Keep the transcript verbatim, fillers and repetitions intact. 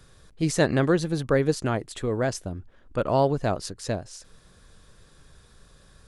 He sent numbers of his bravest knights to arrest them, but all without success.